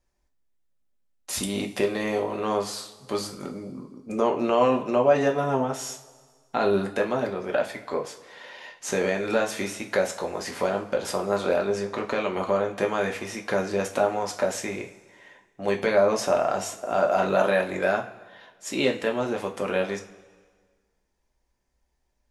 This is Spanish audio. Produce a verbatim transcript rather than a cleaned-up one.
Sí, tiene unos, pues no, no, no vaya nada más al tema de los gráficos. Se ven las físicas como si fueran personas reales. Yo creo que a lo mejor en tema de físicas ya estamos casi muy pegados a, a- a la realidad. Sí, en temas de fotorrealismo.